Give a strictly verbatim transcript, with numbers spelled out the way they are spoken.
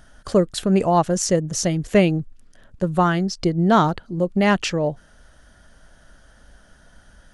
Clerks from the office said the same thing. The vines did not look natural.